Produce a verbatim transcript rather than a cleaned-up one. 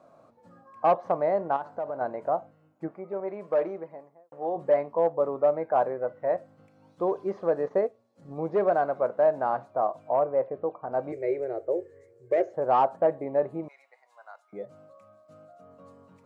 अब समय है नाश्ता बनाने का, क्योंकि जो मेरी बड़ी बहन है वो बैंक ऑफ बड़ौदा में कार्यरत है, तो इस वजह से मुझे बनाना पड़ता है नाश्ता। और वैसे तो खाना भी मैं ही बनाता हूँ, बस रात का डिनर ही मेरी बहन बनाती है।